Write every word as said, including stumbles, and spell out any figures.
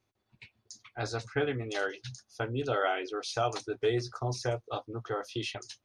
As a preliminary, familiarize yourself with the basic concept of nuclear fission.